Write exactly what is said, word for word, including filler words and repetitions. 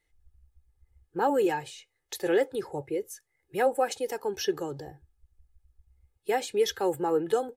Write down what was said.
Mały Jaś, czteroletni chłopiec, miał właśnie taką przygodę. Jaś mieszkał w małym domku